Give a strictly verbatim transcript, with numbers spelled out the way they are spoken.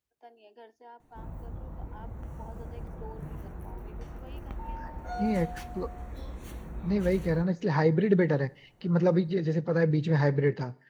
पता नहीं है, घर से आप काम कर रहे हो तो आप बहुत ज्यादा एक्सप्लोर नहीं कर पाओगे, क्योंकि वही घर में ऐसा होता है नहीं कि एक्सप्लो नहीं, वही कह रहा ना, इसलिए हाइब्रिड बेटर है कि मतलब ये जैसे पता है बीच में हाइब्रिड था,